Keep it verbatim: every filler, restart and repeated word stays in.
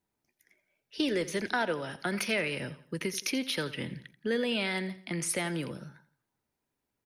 He lives in Ottawa, Ontario with his two children, Lilianne and Samuel.